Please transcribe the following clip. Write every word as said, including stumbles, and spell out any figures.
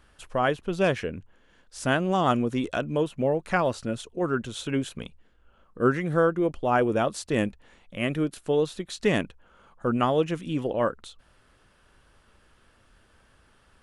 prized possession, San Lan, with the utmost moral callousness, ordered to seduce me, urging her to apply without stint, and to its fullest extent, her knowledge of evil arts.